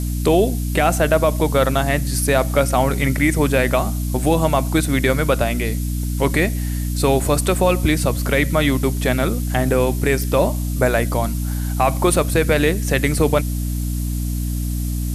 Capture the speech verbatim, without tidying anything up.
तो क्या सेटअप आपको करना है जिससे आपका साउंड इंक्रीज़ हो जाएगा वो हम आपको इस वीडियो में बताएंगे। Okay, so first of all please subscribe my YouTube channel and press the bell icon. आपको सबसे पहले सेटिंग्स ओपन